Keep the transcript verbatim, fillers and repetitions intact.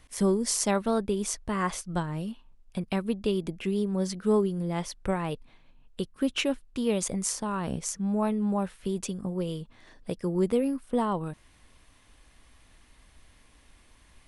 So several days passed by, and every day the dream was growing less bright. A creature of tears and sighs, more and more fading away, like a withering flower.